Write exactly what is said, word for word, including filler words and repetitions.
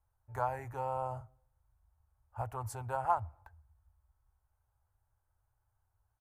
Geiger hat uns in der Hand.